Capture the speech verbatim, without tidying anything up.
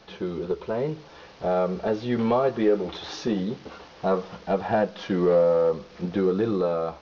to the plane. Um, as you might be able to see, I've, I've had to uh, do a little uh,